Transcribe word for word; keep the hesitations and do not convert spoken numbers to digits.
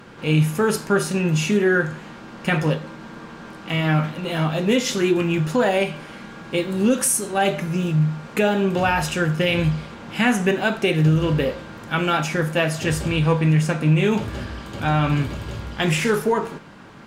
a first-person shooter template. And now, initially, when you play, it looks like the gun blaster thing has been updated a little bit. I'm not sure if that's just me hoping there's something new. Um, I'm sure four